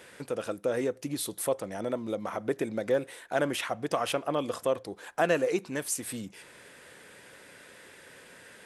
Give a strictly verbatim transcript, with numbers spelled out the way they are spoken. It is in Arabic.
انت دخلتها هي بتيجي صدفة. يعني انا لما حبيت المجال انا مش حبيته عشان انا اللي اخترته، انا لقيت نفسي فيه.